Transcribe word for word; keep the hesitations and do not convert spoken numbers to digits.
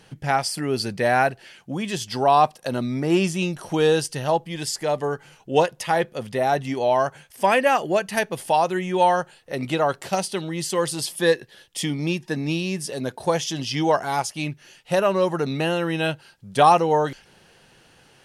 pass through as a dad, we just dropped an amazing quiz to help you discover what type of dad you are, find out what type of father you are, and get our custom resources fit to meet the needs and the questions you are asking. Head on over to men arena dot org.